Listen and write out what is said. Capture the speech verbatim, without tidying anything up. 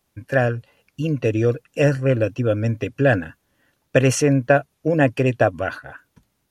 central interior es relativamente plana, presenta una cresta baja.